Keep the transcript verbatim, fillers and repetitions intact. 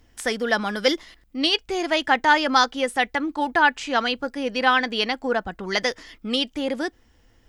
செய்துள்ள மனுவில் நீட் தேர்வை கட்டாயமாக்கிய சட்டம் கூட்டாட்சி அமைப்புக்கு எதிரானது என கூறப்பட்டுள்ளது. நீட் தேர்வு